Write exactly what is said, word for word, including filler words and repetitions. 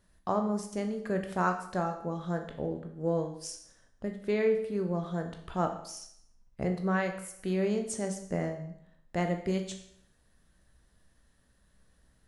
Almost any good fox dog will hunt old wolves, but very few will hunt pups. And my experience has been that a bitch